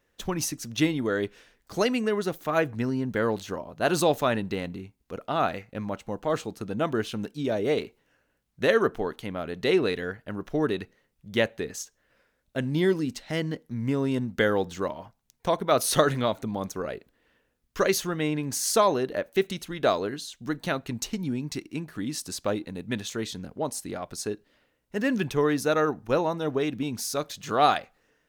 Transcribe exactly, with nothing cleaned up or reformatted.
twenty-sixth of January, claiming there was a five million barrel draw. That is all fine and dandy, but I am much more partial to the numbers from the E I A. Their report came out a day later and reported, get this, a nearly ten million barrel draw. Talk about starting off the month right. Price remaining solid at fifty-three dollars, rig count continuing to increase despite an administration that wants the opposite, and inventories that are well on their way to being sucked dry.